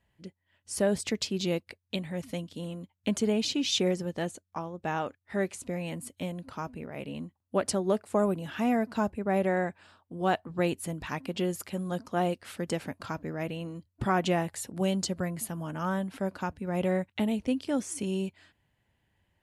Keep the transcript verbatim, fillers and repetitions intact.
so strategic in her thinking. And today she shares with us all about her experience in copywriting, what to look for when you hire a copywriter, what rates and packages can look like for different copywriting projects, when to bring someone on for a copywriter. And I think you'll see